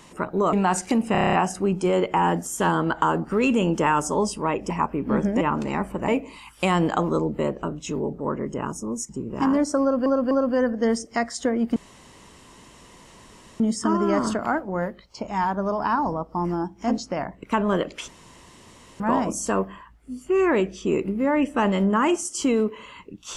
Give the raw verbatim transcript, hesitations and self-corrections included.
different look. We must confess we did add some uh, greeting dazzles, right, to happy birthday mm-hmm. down there for that, and a little bit of jewel border dazzles. Do that. And there's a little bit, little bit, little bit of there's extra. You can use some ah. of the extra artwork to add a little owl up on the edge there. Kind of let it peek. Right. So very cute, very fun, and nice to keep